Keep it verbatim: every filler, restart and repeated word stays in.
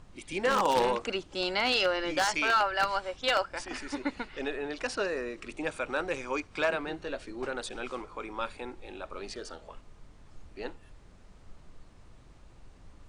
¿Cristina o...? Cristina y bueno, y ya sí. Después hablamos de Gioja. Sí, sí, sí. En el, en el caso de Cristina Fernández es hoy claramente la figura nacional con mejor imagen en la provincia de San Juan. ¿Bien?